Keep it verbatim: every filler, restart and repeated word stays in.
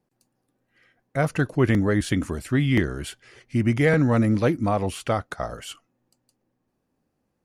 After quitting racing for three years, he began running late model stock cars.